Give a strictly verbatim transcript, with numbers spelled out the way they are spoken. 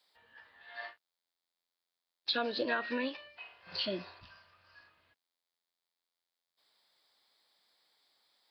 What time is it now for me? Ten.